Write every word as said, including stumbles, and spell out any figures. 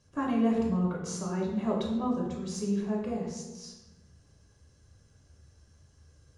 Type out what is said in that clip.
Fanny left Margaret's side and helped her mother to receive her guests.